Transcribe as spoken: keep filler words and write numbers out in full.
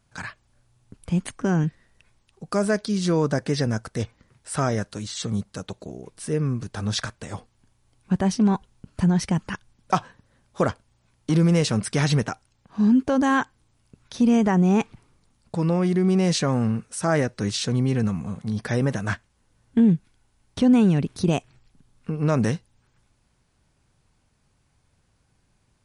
から。哲くん。岡崎城だけじゃなくて、サーヤと一緒に行ったとこ全部楽しかったよ。私も楽しかった。あ、ほら、イルミネーションつき始めた。ほんとだ。綺麗だね。このイルミネーション、サーヤと一緒に見るのもにかいめだな。うん。去年より綺麗。なんで？